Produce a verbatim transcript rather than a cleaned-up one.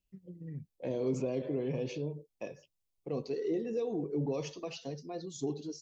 É, o Zach, o Ray Hatcher, é. Pronto, eles eu, eu gosto bastante, mas os outros,